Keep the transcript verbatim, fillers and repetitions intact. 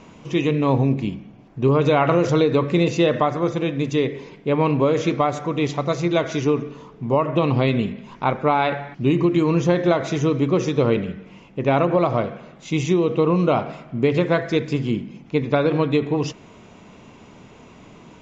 গোষ্ঠীর জন্য হুমকি। দু হাজার আঠারো সালে দক্ষিণ এশিয়ায় পাঁচ বছরের নিচে এমন বয়সী পাঁচ কোটি সাতাশি লাখ শিশুর বর্ধন হয়নি, আর প্রায় দুই কোটি উনষাট লাখ শিশু বিকশিত হয়নি। এতে আরও বলা হয়, শিশু ও তরুণরা বেঁচে থাকছে ঠিকই, কিন্তু তাদের মধ্যে খুব